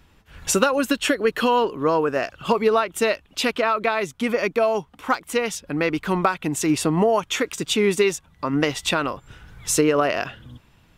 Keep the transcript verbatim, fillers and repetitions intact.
So that was the trick we call roll with it. Hope you liked it. Check it out guys, give it a go, practice, and maybe come back and see some more Trickster Tuesdays on this channel. See you later.